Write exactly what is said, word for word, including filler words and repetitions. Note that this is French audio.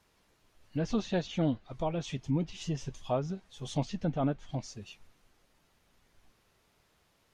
L'association a par la suite modifié cette phrase sur son site internet français.